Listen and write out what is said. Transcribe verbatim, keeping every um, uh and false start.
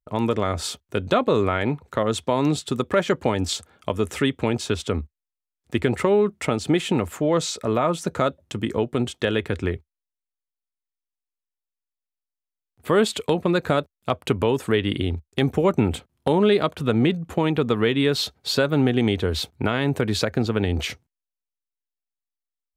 on the glass. The double line corresponds to the pressure points of the three-point system. The controlled transmission of force allows the cut to be opened delicately. First, open the cut up to both radii. Important, only up to the midpoint of the radius, seven millimeters, nine thirty-seconds of an inch.